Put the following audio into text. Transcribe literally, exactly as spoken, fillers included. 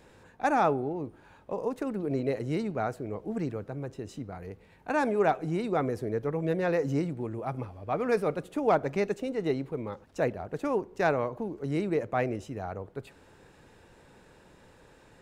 အဲ့ဒါကိုအုပ်ချုပ်သူအနေနဲ့အရေးယူပါဆိုရင်တော့ဥပဒေတော်တတ်မှတ်ချက်ရှိပါတယ်အဲ့ဒါမျိုးကအရေးယူရမယ်ဆိုရင်လည်းတော်တော်များများလည်းအရေးယူဖို့လိုအပ်မှာပါဘာဖြစ်လို့လဲဆိုတော့တချို့ကတကယ်တချင်းကြဲကြဲကြီးဖွင့်မှကြိုက်တာတချို့ကြတော့အခုအရေးယူတဲ့အပိုင်းတွေရှိတာတော့